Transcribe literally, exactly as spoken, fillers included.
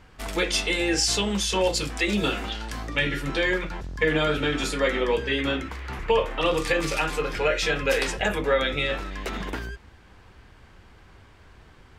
which is some sort of demon. Maybe from Doom, who knows, maybe just a regular old demon. But another pin to add to the collection that is ever growing here.